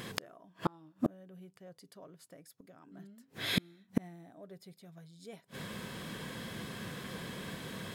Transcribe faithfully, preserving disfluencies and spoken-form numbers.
Ja. Ja. Då hittade jag till tolvstegsprogrammet. Mm. Mm. Eh, och det tyckte jag var jätte